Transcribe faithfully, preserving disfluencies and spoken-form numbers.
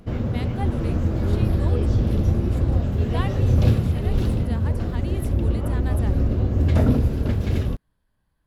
ব্যাঙ্গালোরে সেই নৌল শিশু তার নির্দেশনা কিছু জাহাজ হারিয়েছে বলে জানা যায়।